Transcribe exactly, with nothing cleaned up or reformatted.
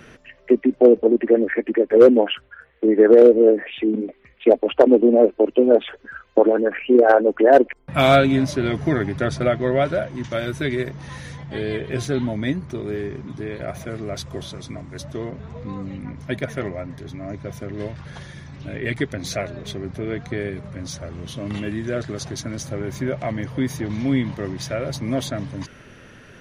qué tipo de política energética queremos y de ver eh, si, si apostamos de una vez por todas por la energía nuclear. A alguien se le ocurre quitarse la corbata y parece que eh, es el momento de, de hacer las cosas, ¿no? Esto mmm, hay que hacerlo antes, ¿no? Hay que hacerlo eh, y hay que pensarlo, sobre todo hay que pensarlo. Son medidas las que se han establecido, a mi juicio, muy improvisadas, no se han pensado.